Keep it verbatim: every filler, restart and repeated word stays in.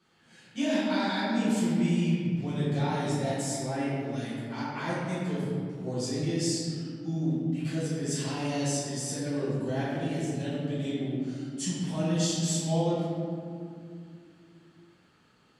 Yeah, I, I mean, for me, when a guy is that slight, like I, I think of Porzingis, who, because of his high ass, his center of gravity, has never been able to punish the smaller